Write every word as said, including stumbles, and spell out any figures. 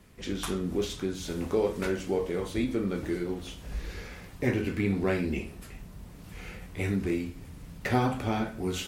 And whiskers and God knows what else, even the girls. And it had been raining. And the car park was